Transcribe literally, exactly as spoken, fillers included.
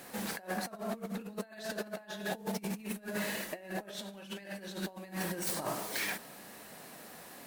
Começava por perguntar esta vantagem competitiva, quais são as metas atualmente da S O A L?